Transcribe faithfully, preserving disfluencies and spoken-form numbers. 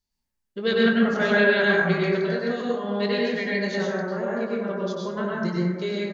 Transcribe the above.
जब मैं अपना प्रोफाइल वगैरह अपडेट करते थे तो मेरे एक फ्रेंड के साथ हुआ कि मतलब उसको ना दिन के